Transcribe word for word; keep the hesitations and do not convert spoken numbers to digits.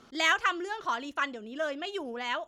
แล้วทำเรื่องขอรีฟันเดี๋ยวนี้เลยไม่อยู่แล้ว